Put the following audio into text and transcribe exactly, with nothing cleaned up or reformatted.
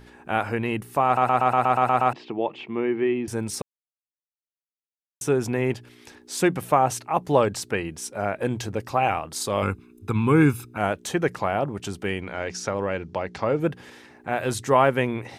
uh, who need fast to watch movies, and need super fast upload speeds uh, into the cloud. So the move uh, to the cloud, which has been uh, accelerated by COVID, uh, is driving